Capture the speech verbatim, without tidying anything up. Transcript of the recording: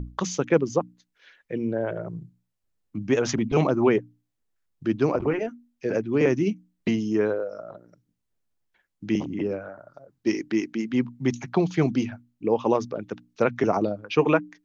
قصه كده بالظبط، ان بي- بس بيدوهم ادويه بيدوهم ادويه الادويه دي بي بي بي بي بي بي- بيتحكموا فيهم بيها، اللي هو خلاص بقى انت بتركز على شغلك